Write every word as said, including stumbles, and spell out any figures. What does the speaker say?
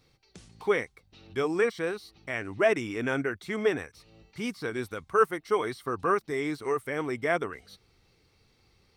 Quick, delicious, and ready in under two minutes, pizza is the perfect choice for birthdays or family gatherings.